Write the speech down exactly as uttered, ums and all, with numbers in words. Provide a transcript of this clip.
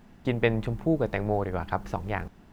กินเป็นชมพู่กับแตงโมดีกว่าครับสองอย่าง